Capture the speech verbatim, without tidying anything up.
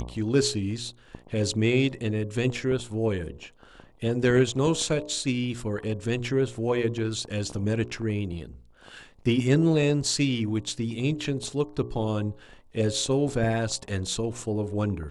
Ulysses has made an adventurous voyage, and there is no such sea for adventurous voyages as the Mediterranean, the inland sea which the ancients looked upon as so vast and so full of wonder.